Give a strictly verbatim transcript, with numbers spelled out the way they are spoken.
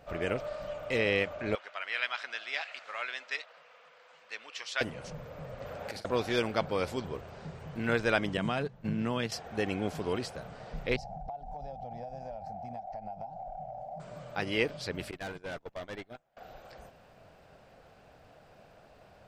primeros, eh, lo que para mí es la imagen del día y probablemente de muchos años que se ha producido en un campo de fútbol. No es de Lamine Yamal, no es de ningún futbolista. Es palco de autoridades de la Argentina-Canadá. Ayer, semifinales de la Copa América.